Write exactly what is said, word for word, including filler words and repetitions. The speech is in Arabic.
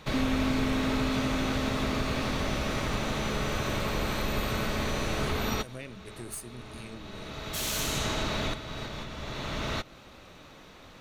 تمام بترسمني و...